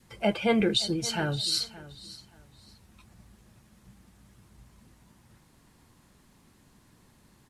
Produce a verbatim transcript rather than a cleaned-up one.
at Henderson's house.